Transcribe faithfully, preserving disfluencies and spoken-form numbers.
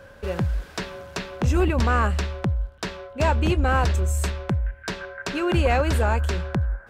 Júlio Mar, Gabi Matos e Uriel Isaac.